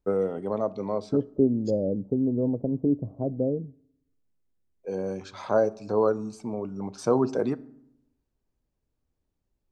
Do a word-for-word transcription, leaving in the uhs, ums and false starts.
آه، جمال عبد الناصر. شفت ال- الفيلم اللي هو ما كان فيه شحات باين؟ آه، شحات اللي هو اللي اسمه المتسول تقريبا.